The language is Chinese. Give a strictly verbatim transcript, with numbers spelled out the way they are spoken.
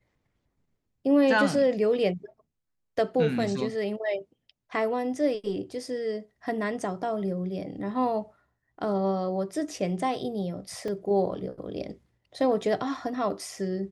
因为就这样，是榴莲的部嗯，你分，就说，是因为台湾这里就是很难找到榴莲，然后呃，我之前在印尼有吃过榴莲，所以我觉得啊很好吃，